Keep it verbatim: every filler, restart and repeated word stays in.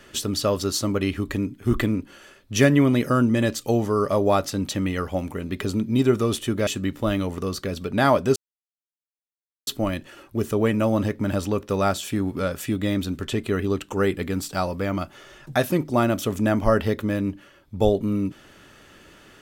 themselves as somebody who can who can genuinely earn minutes over a Watson, Timmy, or Holmgren, because neither of those two guys should be playing over those guys. But now at this point, with the way Nolan Hickman has looked the last few uh, few games in particular, he looked great against Alabama. I think lineups of Nembhard, Hickman, Bolton,